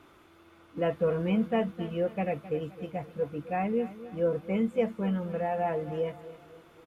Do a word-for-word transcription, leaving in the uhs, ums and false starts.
La tormenta adquirió características tropicales y Hortensia fue nombrada al día siguiente.